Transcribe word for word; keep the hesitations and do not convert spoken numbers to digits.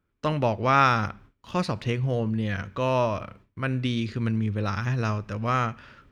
ต้องบอกว่าข้อสอบ Take Home เนี่ยก็มันดีคือมันมีเวลาให้เราแต่ว่า